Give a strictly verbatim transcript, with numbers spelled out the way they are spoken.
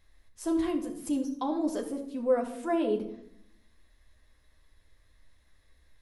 Sometimes it seems almost as if you were afraid.